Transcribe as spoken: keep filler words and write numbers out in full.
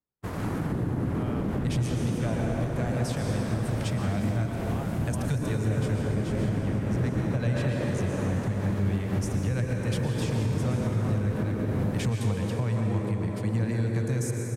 És hiszed, Mikael, te ezt semmit nem fog csinálni, hát ezt köti az első feleségem. Ez még bele is egyezik majd, hogy megöljék azt a gyereket, és ott sír az anya a gyereknek, és ott van egy hajó, aki még figyeli őket, ezt